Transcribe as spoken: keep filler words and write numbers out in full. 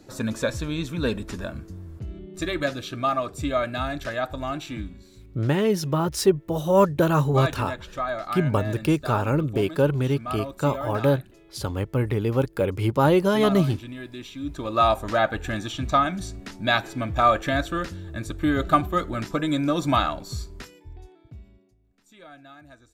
and accessories related to them. Today we have the Shimano T R nine Triathlon shoes. मैं इस बात से बहुत डरा हुआ था कि बंद के कारण बेकर मेरे केक का ऑर्डर समय पर डिलीवर कर भी पाएगा या नहीं।